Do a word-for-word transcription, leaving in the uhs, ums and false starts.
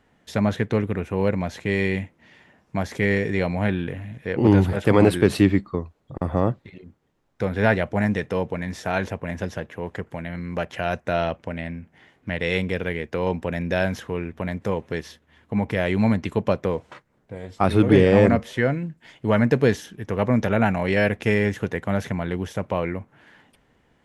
Está más que todo el crossover, más que, más que, digamos, el, eh, otras Un cosas tema en como el, específico. Ajá. sí. Entonces allá ponen de todo, ponen salsa, ponen salsa choque, ponen bachata, ponen merengue, reggaetón, ponen dancehall, ponen todo, pues como que hay un momentico para todo. Entonces Ah, yo eso es creo que es una buena bien. opción. Igualmente pues le toca preguntarle a la novia a ver qué discoteca son las que más le gusta a Pablo.